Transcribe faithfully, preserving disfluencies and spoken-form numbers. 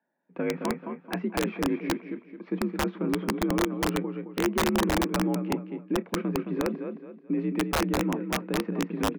ainsi que la chaîne YouTube. C'est une façon de soutenir le projet et également de ne pas manquer les prochains épisodes. N'hésitez pas également à partager cet épisode